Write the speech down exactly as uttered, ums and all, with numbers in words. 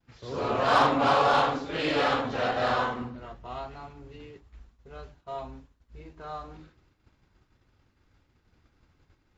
Suram balam spriyam jadam Drapanam vidradham hitam